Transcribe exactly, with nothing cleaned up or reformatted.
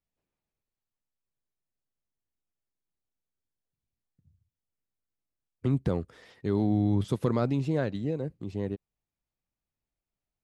Então, eu sou formado em engenharia, né? Engenharia